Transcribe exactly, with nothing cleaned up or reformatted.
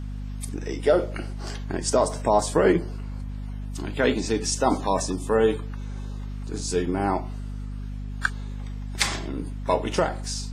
There you go, and it starts to pass through. Okay, you can see the stump passing through. Just zoom out, and Boltby tracks.